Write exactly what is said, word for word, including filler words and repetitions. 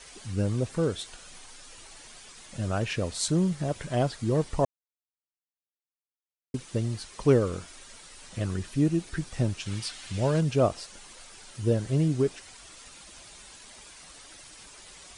than the first, and I shall soon have to ask your pardon to make things clearer, and refuted pretensions more unjust than any which